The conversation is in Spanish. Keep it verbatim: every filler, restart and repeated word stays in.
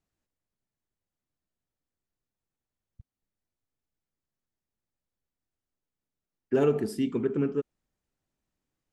Claro que sí, completamente.